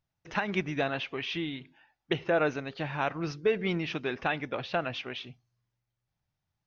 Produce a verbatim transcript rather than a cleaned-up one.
دلتنگ دیدنش باشی بهتر از اینه که هر روز ببینیش و دلتنگ داشتنش باشی.